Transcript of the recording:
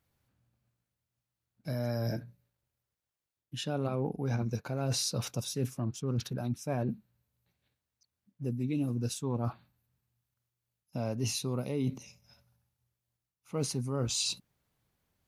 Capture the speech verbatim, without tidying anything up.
Uh, Inshallah, we have the class of tafsir from Surah Al-Anfal, the beginning of the surah. Uh, this is Surah eight, first verse.